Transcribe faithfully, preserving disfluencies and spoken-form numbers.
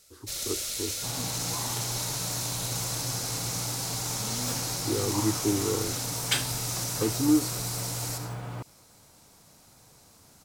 Flugzeugsport. Ja, wie du schon sagst. Also zumindest